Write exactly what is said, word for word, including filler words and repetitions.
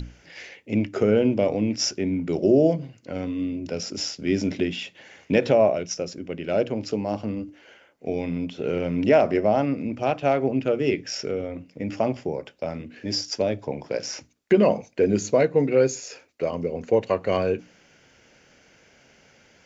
in Köln bei uns im Büro. Ähm, das ist wesentlich netter, als das über die Leitung zu machen. Und ähm, ja, wir waren ein paar Tage unterwegs äh, in Frankfurt beim N I S zwei Kongress. Genau, der N I S zwei Kongress, da haben wir auch einen Vortrag gehalten.